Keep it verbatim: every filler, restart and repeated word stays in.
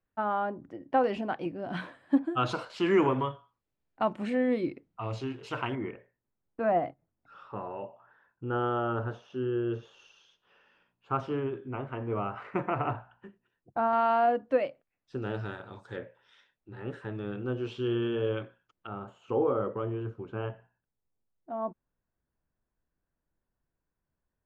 啊，到底是哪一个？啊，是是日文吗？啊，不是日语。啊，是是韩语。对。好，那他是他是南韩对吧？啊，对。是南韩，OK。南韩的那就是啊、首尔，不然就是釜山。呃